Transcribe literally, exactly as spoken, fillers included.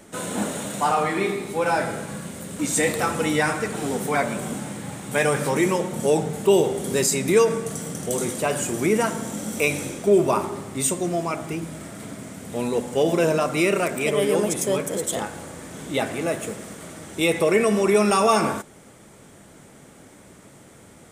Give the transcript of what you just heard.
para vivir fuera de aquí y ser tan brillante como lo fue aquí. Pero Estorino optó, decidió por echar su vida en Cuba. Hizo como Martí, con los pobres de la tierra quiero Pero yo, yo mi suerte echar. Y aquí la echó. Y Estorino murió en La Habana.